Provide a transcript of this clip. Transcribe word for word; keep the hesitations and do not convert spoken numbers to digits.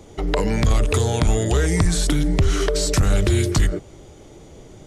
I'm not gonna waste it, stranded.